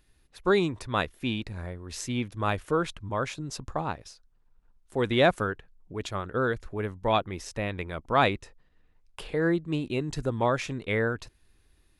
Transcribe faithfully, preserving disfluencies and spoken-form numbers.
Springing to my feet, I received my first Martian surprise. For the effort, which on Earth would have brought me standing upright, carried me into the Martian air to